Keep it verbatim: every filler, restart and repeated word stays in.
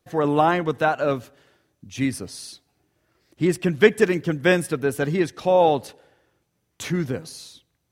were aligned with that of Jesus. He is convicted and convinced of this, that he is called to this.